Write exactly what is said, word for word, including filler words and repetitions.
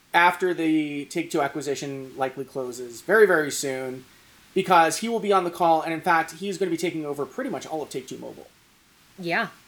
after the Take-Two acquisition likely closes very, very soon, because he will be on the call, and in fact, he's going to be taking over pretty much all of Take-Two Mobile. Yeah.